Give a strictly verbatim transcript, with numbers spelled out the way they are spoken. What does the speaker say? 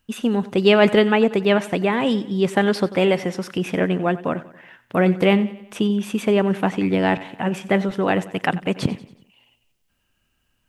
Hicimos, te lleva el Tren Maya, te lleva hasta allá y, y están los hoteles esos que hicieron igual por, por el tren. Sí, sí sería muy fácil llegar a visitar esos lugares de Campeche.